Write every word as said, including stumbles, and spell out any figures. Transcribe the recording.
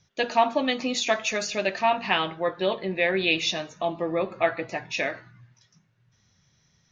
The complementing structures for the compound were built in variations on Baroque architecture.